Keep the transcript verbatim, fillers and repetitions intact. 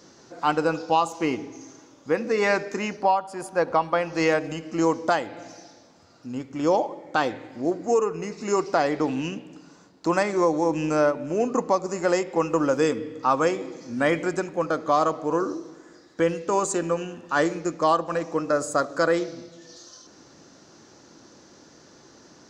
and then phosphate. When there are three parts is the combined they are nucleotide. Nucleotide. ஒவ்வொரு நியூக்ளியோடைடும் துணை மூன்று பகுதிகளை கொண்டுள்ளது. அவை நைட்ரஜன் கொண்ட காரப்பொருள், பென்டோஸ் என்னும் ஐந்து கார்பனை கொண்ட சர்க்கரை,